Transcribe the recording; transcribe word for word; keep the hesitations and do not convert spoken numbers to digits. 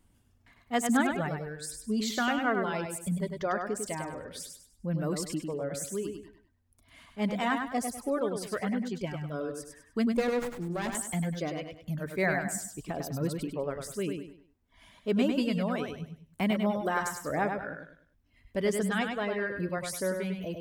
As nightlighters, we shine our lights in the darkest hours, when most people are asleep, and act as portals for energy downloads when there is less energetic interference because most people are asleep. It may be annoying, and it won't last forever, but as a nightlighter, you are serving a